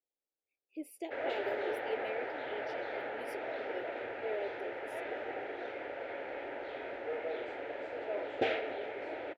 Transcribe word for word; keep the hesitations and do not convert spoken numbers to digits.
His stepfather was the American agent and music promoter Harold Davison.